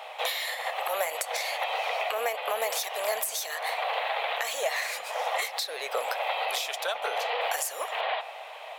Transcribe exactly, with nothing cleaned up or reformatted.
Moment. Moment, Moment, ich bin ganz sicher. Ah, hier. Entschuldigung. Nicht gestempelt. Ach so?